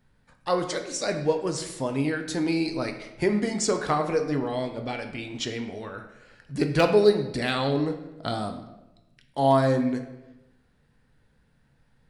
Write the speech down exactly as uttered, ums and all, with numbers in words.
I was trying to decide what was funnier to me, like him being so confidently wrong about it being Jay Moore, the doubling down um, on